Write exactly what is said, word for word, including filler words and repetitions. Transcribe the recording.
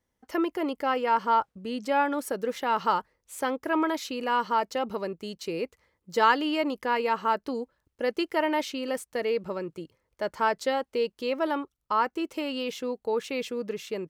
प्राथमिकनिकायाः बीजाणुसदृशाः, संक्रमणशीलाः च भवन्ति चेत्, जालीय निकायाः तु प्रतिकरणशीलस्तरे भवन्ति, तथा च ते केवलं आतिथेयेषु कोशेषु दृश्यन्ते।